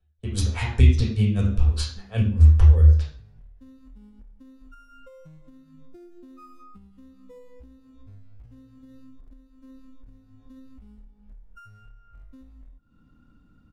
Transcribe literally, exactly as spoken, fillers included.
He was happy to be in the post and report.